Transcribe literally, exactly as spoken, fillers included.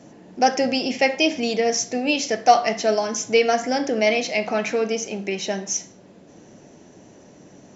But to be effective leaders, to reach the top echelons, they must learn to manage and control this impatience.